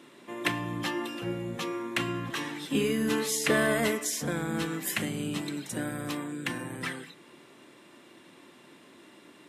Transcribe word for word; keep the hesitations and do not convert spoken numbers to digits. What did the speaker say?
You said something dumb.